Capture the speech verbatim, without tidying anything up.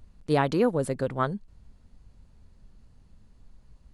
The idea was a good one.